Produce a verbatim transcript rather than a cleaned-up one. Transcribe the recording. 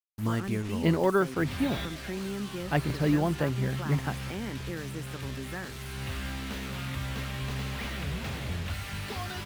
My dear Lord, in order for healing. I can tell you one thing here, you're not. And irresistible desserts.